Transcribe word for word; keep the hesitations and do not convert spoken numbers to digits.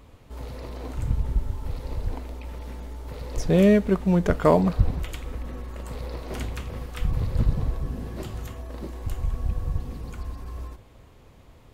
Sempre com muita calma.